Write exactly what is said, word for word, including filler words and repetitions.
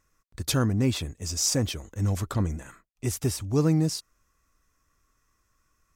Determination is essential in overcoming them. It's this willingness